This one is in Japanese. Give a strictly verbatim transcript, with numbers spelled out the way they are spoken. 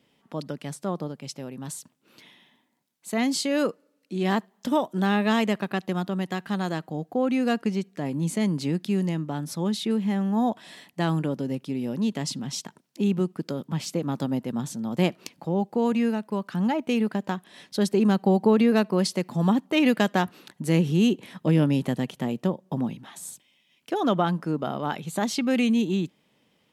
ポッドキャストをお届けしております。先週やっと長い間かかってまとめたカナダ高校留学実態にせんじゅうきゅうねん版総集編をダウンロードできるようにいたしました。ebook としてまとめてますので、高校留学を考えている方、そして今高校留学をして困っている方、ぜひお読みいただきたいと思います。今日のバンクーバーは久しぶりにいい